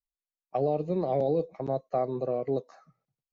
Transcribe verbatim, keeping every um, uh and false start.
Алардын абалы канааттандырарлык.